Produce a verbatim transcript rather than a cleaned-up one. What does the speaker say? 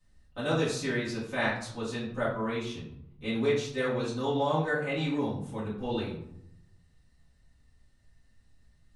Another series of facts was in preparation, in which there was no longer any room for Napoleon.